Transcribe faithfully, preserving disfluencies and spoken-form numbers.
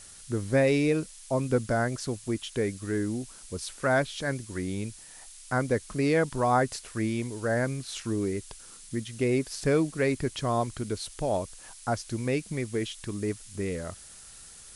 The vale on the banks of which they grew was fresh and green, and a clear bright stream ran through it, which gave so great a charm to the spot as to make me wish to live there.